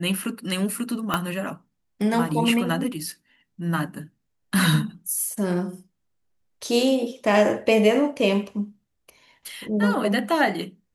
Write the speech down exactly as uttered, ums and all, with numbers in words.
Nem fruto, nenhum fruto do mar no geral. Não come Marisco, nada nem. disso. Nada. Nossa, que tá perdendo tempo. Não Não, e come. detalhe.